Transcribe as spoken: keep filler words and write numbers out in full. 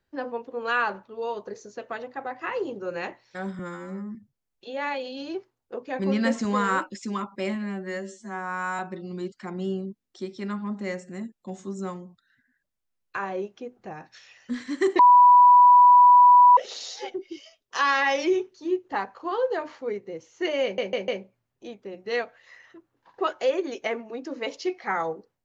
vão para um lado, para o outro, isso você pode acabar caindo, né? Aham. E aí, o que Menina, se uma, aconteceu? se uma perna dessa abre no meio do caminho, o que que não acontece, né? Confusão. Aí que tá. Aí que tá. Quando eu fui descer, entendeu? Co- Ele é muito vertical.